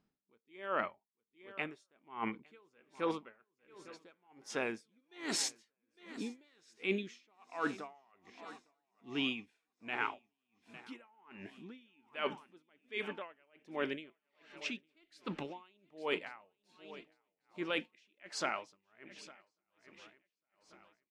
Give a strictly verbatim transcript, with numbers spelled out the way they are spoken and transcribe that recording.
with the arrow. And the stepmom kills a bear. The stepmom says, "You missed, you missed, and you shot our dog. Leave now. Get on, leave. That was my favorite dog. I liked it more than you." She kicks the blind boy out. He like she exiles him, right? Exiles him, right?